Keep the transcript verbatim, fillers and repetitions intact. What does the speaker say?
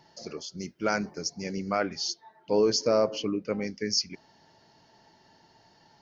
ni plantas, ni animales, todo estaba absolutamente en silencio.